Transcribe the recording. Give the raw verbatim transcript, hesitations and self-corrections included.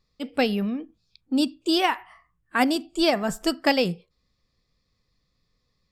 இருப்பையும் நித்திய அனித்திய வஸ்துக்களை